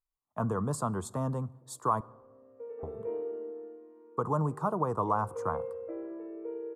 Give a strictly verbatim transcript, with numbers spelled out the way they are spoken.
and their misunderstanding strikes gold. But when we cut away the laugh track,